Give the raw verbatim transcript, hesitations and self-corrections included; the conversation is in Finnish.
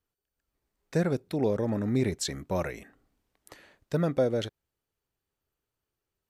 Tervetuloa Romano Miritsin pariin. Tämänpäiväiset